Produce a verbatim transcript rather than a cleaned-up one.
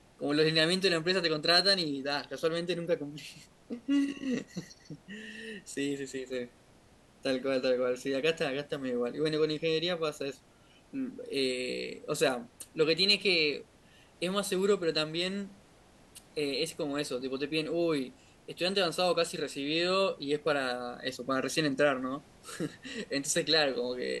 Como los lineamientos de la empresa te contratan y da, casualmente nunca cumplí. Sí, sí, sí, sí. Tal cual, tal cual. Sí, acá está, acá está muy igual. Y bueno, con ingeniería pasa eso. Mm, eh, o sea, lo que tiene es que es más seguro, pero también eh, es como eso, tipo te piden, uy, estudiante avanzado casi recibido y es para eso, para recién entrar, ¿no? Entonces, claro, como que